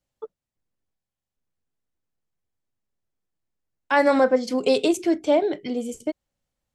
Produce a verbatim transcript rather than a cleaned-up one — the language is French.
Ah non, moi pas du tout. Et est-ce que t'aimes les espèces